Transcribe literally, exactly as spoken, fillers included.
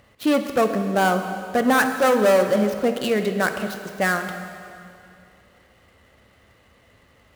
She had spoken low, but not so low that his quick ear did not catch the sound.